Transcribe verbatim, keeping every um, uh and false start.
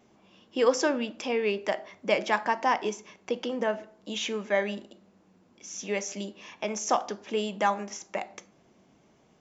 he also reiterated that Jakarta is taking the issue very seriously and sought to play down the spat